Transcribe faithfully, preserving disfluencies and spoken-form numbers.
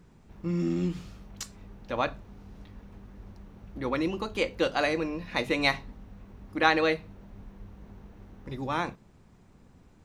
อืมแต่ว่าเดี๋ยววันนี้มึงก็เกะเกิดอะไรมันหายเซ็งไงกูได้นะเว้ยวันนี้กูว่าง